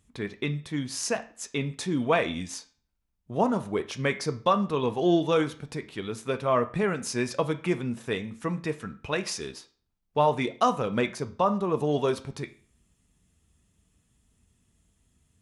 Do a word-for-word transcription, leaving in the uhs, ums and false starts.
into sets in two ways, one of which makes a bundle of all those particulars that are appearances of a given thing from different places, while the other makes a bundle of all those particulars